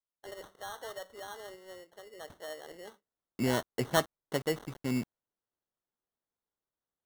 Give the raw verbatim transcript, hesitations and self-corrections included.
Ja, ich hab tatsächlich den